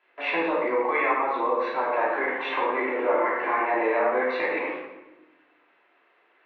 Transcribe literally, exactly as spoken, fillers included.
Sections of Yokoyama's works are calculated story development and an elaborate setting.